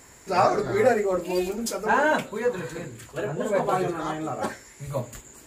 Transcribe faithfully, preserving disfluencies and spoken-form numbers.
రావుడు పీడానికి వాడు ముందు చదవ ఆ పోయేది లేదు మరి పూసుకో బాగా నాయనలారా ఇంకో